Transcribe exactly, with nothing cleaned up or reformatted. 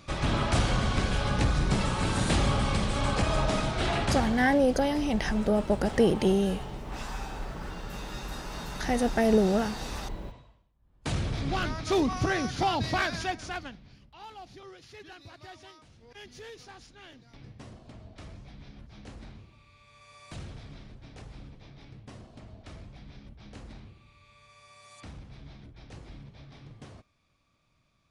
ก่อนหน้านี้ก็ยังเห็นทำตัวปกติดีใครจะไปรู้ล่ะ one two three four five six seven all of you receive the impartation in Jesus name